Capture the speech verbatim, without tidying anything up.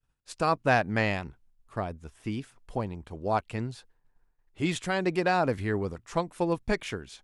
"Stop that man!" cried the thief, pointing to Watkins. "He's trying to get out of here with a trunk full of pictures."